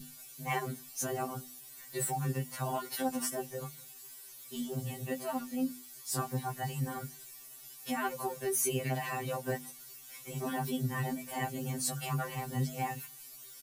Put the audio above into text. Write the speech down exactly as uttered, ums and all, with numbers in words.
Men, sa jag, du får väl betalt för att ha ställt upp. Ingen betalning, sa författarinnan. Kan kompensera det här jobbet. Det är bara vinnaren i tävlingen som kan vara hem en hjälp.